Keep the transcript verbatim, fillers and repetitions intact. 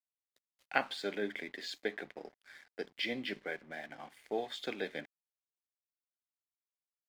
Absolutely despicable that gingerbread men are forced to live in